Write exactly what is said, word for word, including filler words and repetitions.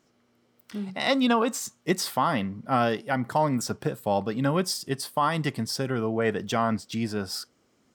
Mm-hmm. And, you know, it's it's fine. Uh, I'm calling this a pitfall, but, you know, it's it's fine to consider the way that John's Jesus